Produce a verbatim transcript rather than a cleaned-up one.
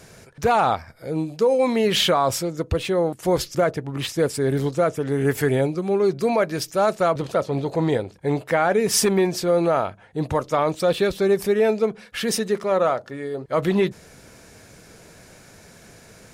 Da, în două mii șase, după ce au fost date publicității rezultatele referendumului, Duma de Stat a adoptat un document în care se menționa importanța acestui referendum și se declara că a venit